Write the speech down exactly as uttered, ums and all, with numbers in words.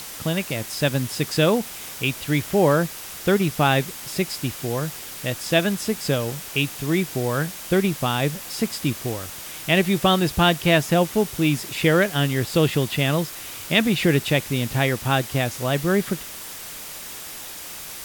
Clinic at seven six zero, eight three four, three five six four. That's seven six zero, eight three four, three five six four. And if you found this podcast helpful, please share it on your social channels and be sure to check the entire podcast library for